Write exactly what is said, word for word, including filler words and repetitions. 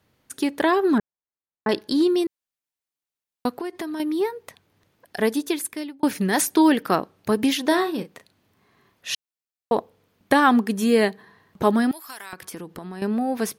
травмы, а именно в какой-то момент родительская любовь настолько побеждает, что там, где по моему характеру, по моему воспитанию,